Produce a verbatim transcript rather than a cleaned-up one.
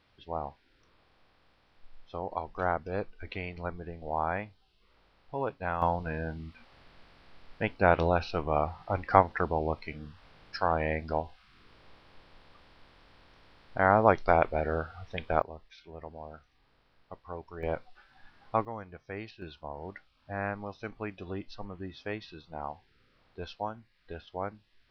as well. So I'll grab it, again limiting Y, pull it down and make that a less of a uncomfortable looking triangle. I like that better. I think that looks a little more appropriate. I'll go into faces mode and we'll simply delete some of these faces now. This one, this one,